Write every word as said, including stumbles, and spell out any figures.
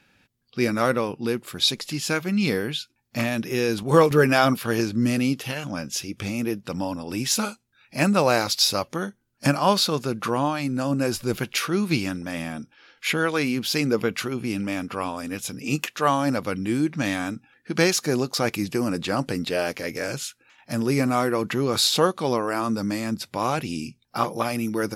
Leonardo lived for sixty-seven years and is world-renowned for his many talents. He painted the Mona Lisa and the Last Supper, and also the drawing known as the Vitruvian Man. Surely you've seen the Vitruvian Man drawing. It's an ink drawing of a nude man who basically looks like he's doing a jumping jack, I guess. And Leonardo drew a circle around the man's body, outlining where the